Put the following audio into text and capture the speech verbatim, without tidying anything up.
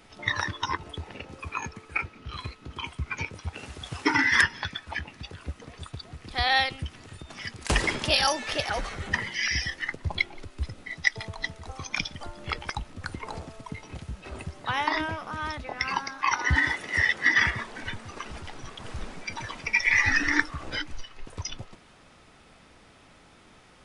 Turn. Kill, kill.